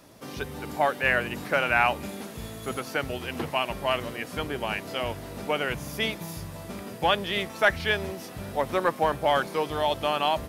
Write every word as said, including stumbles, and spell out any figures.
the part there, then you cut it out, and so it's assembled into the final product on the assembly line. So whether it's seats, bungee sections, or thermoform parts, those are all done off